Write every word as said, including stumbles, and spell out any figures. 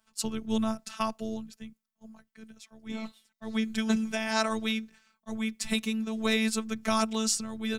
so that it will not topple. And you think, oh my goodness, are we are we doing that? Are we are we taking the ways of the godless, and are we